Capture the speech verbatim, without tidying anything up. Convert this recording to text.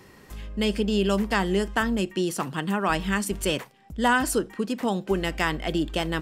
ในคดีล้มการเลือกตั้งในปี สองพันห้าร้อยห้าสิบเจ็ด ล่าสุดพุทธิพงษ์ปุณกันอดีตแกนน